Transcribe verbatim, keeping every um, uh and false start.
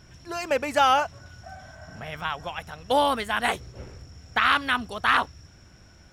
Lưỡi mày bây giờ? Mày vào gọi thằng bố mày ra đây. Tám năm của tao